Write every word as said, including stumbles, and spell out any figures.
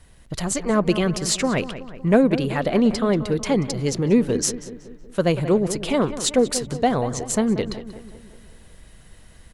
But as it now began to strike, nobody had any time to attend to his manoeuvres, for they had all to count the strokes of the bell as it sounded.